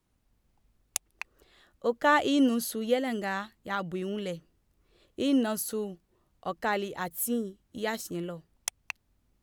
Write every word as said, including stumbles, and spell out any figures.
Oka inusu yelanga ya buinwule, inosu okali ati iyashien lo.